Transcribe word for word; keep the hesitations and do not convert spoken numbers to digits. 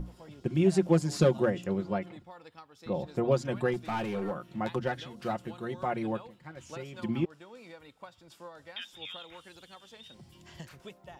the music wasn't so great. There was like, goal. There wasn't a great body of work. Michael Jackson dropped a great body of work and kind of saved the music. What we're doing. You have any questions for our guests? We'll try to work it into the conversation. With that.